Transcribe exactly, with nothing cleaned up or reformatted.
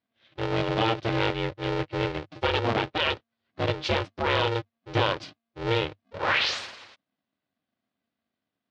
and we'd love to have you in the community. To find out more about that, go to jeff brown dot me.